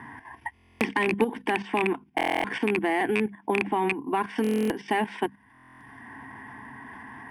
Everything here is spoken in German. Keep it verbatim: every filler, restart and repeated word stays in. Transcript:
ist ein Buch, das vom Erwachsenwerden und vom Wachsen selbst